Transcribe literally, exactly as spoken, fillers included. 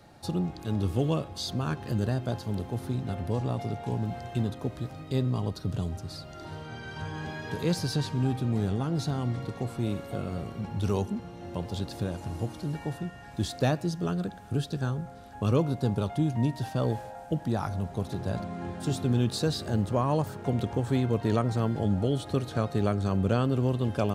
En de volle smaak en de rijpheid van de koffie naar boven laten komen in het kopje eenmaal het gebrand is. De eerste zes minuten moet je langzaam de koffie uh, drogen, want er zit vrij veel vocht in de koffie. Dus tijd is belangrijk, rustig aan, maar ook de temperatuur niet te fel opjagen op korte tijd. Tussen de minuut zes en twaalf komt de koffie, wordt die langzaam ontbolsterd, gaat die langzaam bruiner worden. Kan